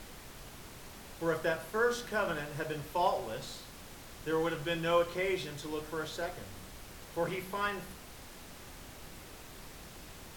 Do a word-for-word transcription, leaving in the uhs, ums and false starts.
For if that first covenant had been faultless, there would have been no occasion to look for a second. For he find,